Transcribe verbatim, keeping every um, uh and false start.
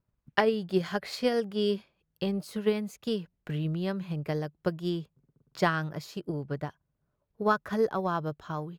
ꯑꯩꯒꯤ ꯍꯛꯁꯦꯜꯒꯤ ꯏꯟꯁꯨꯔꯦꯟꯁꯀꯤ ꯄ꯭ꯔꯤꯃꯤꯌꯝ ꯍꯦꯟꯒꯠꯂꯛꯄꯒꯤ ꯆꯥꯡ ꯑꯁꯤ ꯎꯕꯗ ꯋꯥꯈꯜ ꯑꯋꯥꯕ ꯐꯥꯎꯏ꯫